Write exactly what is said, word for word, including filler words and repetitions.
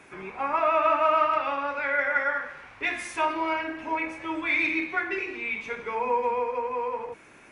The other, if someone points the way for me to go.